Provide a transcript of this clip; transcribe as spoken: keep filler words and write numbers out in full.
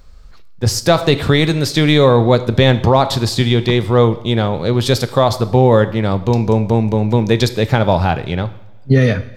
the stuff they created in the studio or what the band brought to the studio, Dave wrote, you know, it was just across the board, you know, boom, boom, boom, boom, boom. They just, they kind of all had it, you know? Yeah, yeah.